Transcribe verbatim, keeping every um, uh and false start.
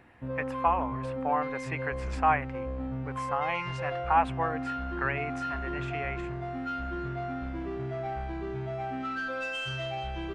Its followers formed a secret society with signs and passwords, grades, and initiation.